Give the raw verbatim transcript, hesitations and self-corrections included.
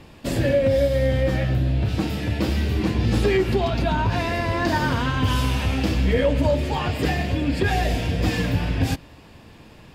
Se, se for já era, eu vou fazer do jeito.